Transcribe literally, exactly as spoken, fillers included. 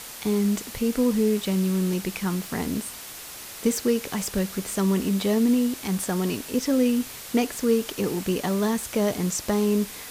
and people who genuinely become friends. This week I spoke with someone in Germany and someone in Italy. Next week it will be Alaska and Spain.